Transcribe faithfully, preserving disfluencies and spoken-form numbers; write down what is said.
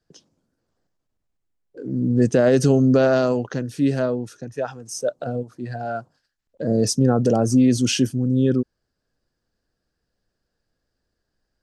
بتاعتهم بقى، وكان فيها وكان فيها احمد السقا، وفيها آه، ياسمين عبد العزيز والشريف منير.